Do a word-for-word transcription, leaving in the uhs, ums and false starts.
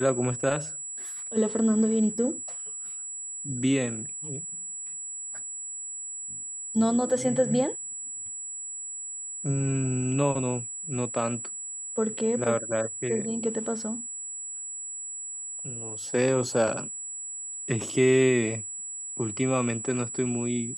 Hola, ¿cómo estás? Hola Fernando, ¿bien y tú? Bien. ¿No, no te sientes bien? Mm, no, no, no tanto. ¿Por qué? La ¿Por qué no te verdad es sientes que bien? ¿Qué te pasó? no sé, o sea, es que últimamente no estoy muy,